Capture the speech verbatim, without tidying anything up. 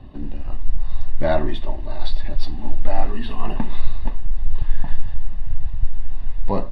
And uh, batteries don't last. Had some low batteries on it. But